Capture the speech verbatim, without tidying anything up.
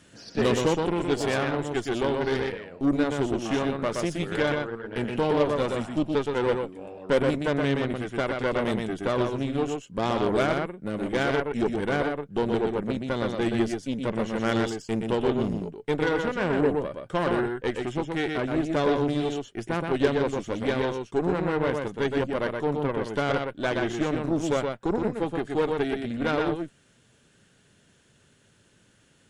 Nosotros deseamos que se logre una solución pacífica en todas las disputas, pero permítanme manifestar claramente, Estados Unidos va a volar, navegar y operar donde lo permitan las leyes internacionales en todo el mundo. En relación a Europa, Carter expresó que allí Estados Unidos está apoyando a sus aliados con una nueva estrategia para contrarrestar la agresión rusa con un enfoque fuerte y equilibrado